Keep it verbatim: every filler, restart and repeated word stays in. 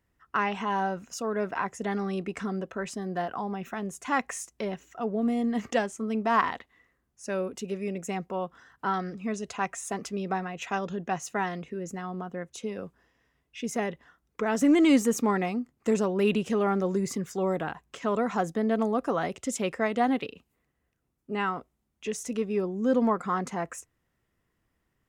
I have sort of accidentally become the person that all my friends text if a woman does something bad. So to give you an example, um, here's a text sent to me by my childhood best friend, who is now a mother of two. She said, "Browsing the news this morning, there's a lady killer on the loose in Florida. Killed her husband and a lookalike to take her identity." Now, just to give you a little more context,